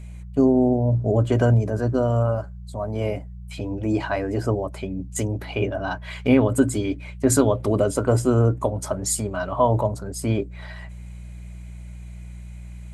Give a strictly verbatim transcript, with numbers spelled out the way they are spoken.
就我觉得你的这个专业挺厉害的，就是我挺敬佩的啦。因为我自己就是我读的这个是工程系嘛，然后工程系